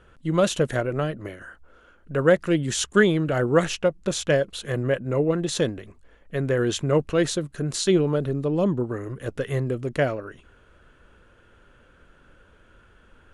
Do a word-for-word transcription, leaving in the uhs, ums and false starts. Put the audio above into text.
You must have had a nightmare. Directly you screamed, I rushed up the steps and met no one descending, and there is no place of concealment in the lumber room at the end of the gallery.